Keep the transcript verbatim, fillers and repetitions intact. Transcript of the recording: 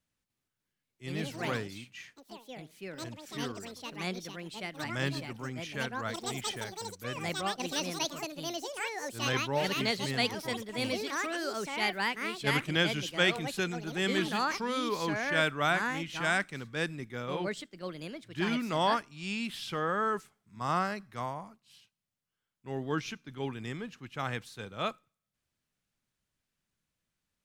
In, in his, his rage, rage and fury, and fury, commanded to bring Shadrach, commanded to bring Shadrach, Meshach, and Abednego. And they brought these men before the king. Nebuchadnezzar spake and said unto them, Is it true, O Shadrach, Meshach, Nebuchadnezzar spake and said unto them, Is it true, O Shadrach, Meshach, and Abednego? Worship the golden image which I have set up. Do not ye serve my gods, nor worship the golden image which I have set up.